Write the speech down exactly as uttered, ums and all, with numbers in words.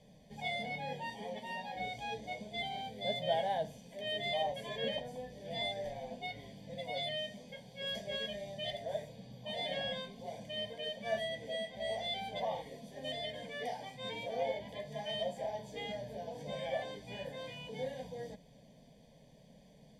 That's badass.